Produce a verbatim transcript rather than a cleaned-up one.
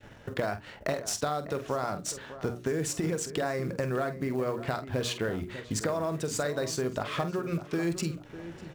at Stade de France, the thirstiest game in Rugby World Cup history. He's gone on to say they served one hundred thirty